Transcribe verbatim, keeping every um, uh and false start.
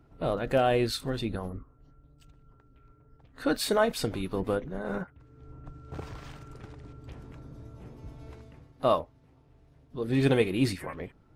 Oh, that guy's... where's he going? Could snipe some people, but nah. Oh. Well, he's gonna make it easy for me.